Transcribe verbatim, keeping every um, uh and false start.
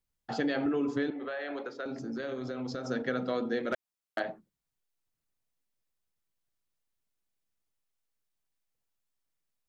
عشان يعملوا الفيلم بقى ايه متسلسل زي زي المسلسل كده، تقعد ايه مركز معاه.